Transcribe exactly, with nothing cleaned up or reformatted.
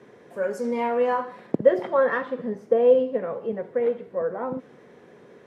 frozen area. This one actually can stay, you know, in the fridge for long.